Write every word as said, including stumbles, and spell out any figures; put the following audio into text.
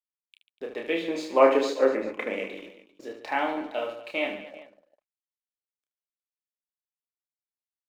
The division's largest urban community is the town of Canton.